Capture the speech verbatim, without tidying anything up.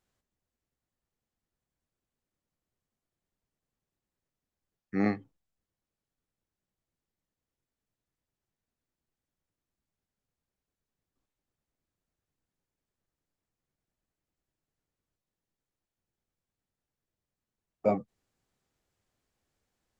مم. طب